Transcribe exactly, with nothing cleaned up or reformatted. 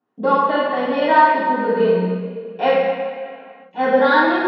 Doctor Tahera Kutubuddin, Ab- Abraham